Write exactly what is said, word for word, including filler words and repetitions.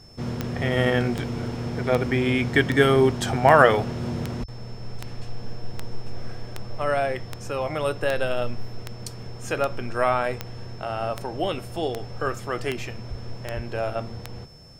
and it ought to be good to go tomorrow. Alright, so I'm going to let that um, set up and dry uh, for one full Earth rotation, and um,